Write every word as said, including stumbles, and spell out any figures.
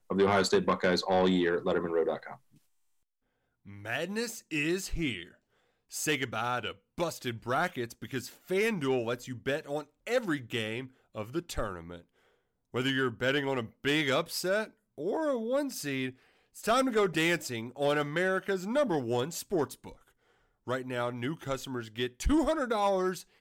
of the Ohio State Buckeyes all year at letterman row dot com. Madness is here. Say goodbye to busted brackets because FanDuel lets you bet on every game of the tournament. Whether you're betting on a big upset or a one seed, it's time to go dancing on America's number one sportsbook. Right now, new customers get two hundred dollars